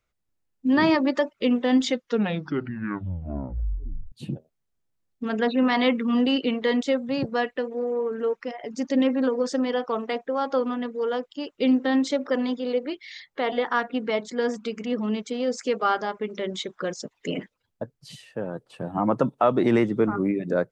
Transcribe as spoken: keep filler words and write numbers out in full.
नहीं, अभी तक इंटर्नशिप तो नहीं करी है। अच्छा। मतलब कि मैंने ढूंढी इंटर्नशिप भी, बट वो लोग कह- जितने भी लोगों से मेरा कांटेक्ट हुआ तो उन्होंने बोला कि इंटर्नशिप करने के लिए भी पहले आपकी बैचलर्स डिग्री होनी चाहिए, उसके बाद आप इंटर्नशिप कर सकती हैं। अच्छा अच्छा, हाँ मतलब अब एलिजिबल हाँ। हुई है